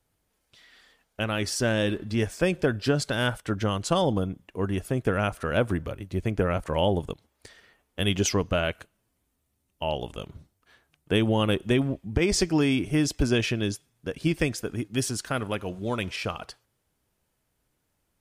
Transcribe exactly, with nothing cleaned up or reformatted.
And I said, do you think they're just after John Solomon, or do you think they're after everybody? Do you think they're after all of them? And he just wrote back, all of them. They want to, they basically, his position is that he thinks that he, this is kind of like a warning shot.